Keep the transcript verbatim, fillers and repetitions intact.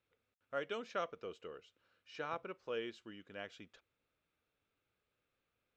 All right, don't shop at those stores. Shop at a place where you can actually t